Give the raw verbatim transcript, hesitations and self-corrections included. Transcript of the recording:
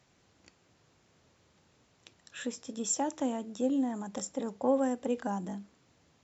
шестидесятая отдельная мотострелковая бригада